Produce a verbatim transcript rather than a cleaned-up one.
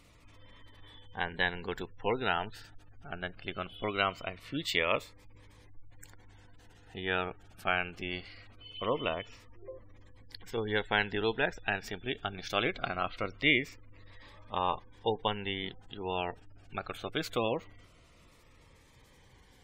and then go to programs and then click on programs and features. Here find the Roblox. So here find the Roblox and simply uninstall it, and after this uh, open the your Microsoft Store